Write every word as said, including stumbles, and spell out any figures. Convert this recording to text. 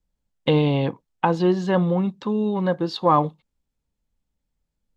É, às vezes é muito, né, pessoal.